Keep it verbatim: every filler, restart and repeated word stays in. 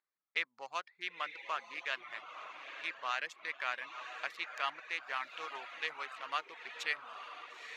ਇਹ ਬਹੁਤ ਹੀ ਮੰਦਭਾਗੀ ਗੱਲ ਹੈ ਕਿ ਬਾਰਿਸ਼ ਦੇ ਕਾਰਨ ਅਸੀਂ ਕੰਮ 'ਤੇ ਜਾਣ ਤੋਂ ਰੋਕਦੇ ਹੋਏ ਸਮਾਂ ਤੋਂ ਪਿੱਛੇ ਹਾਂ।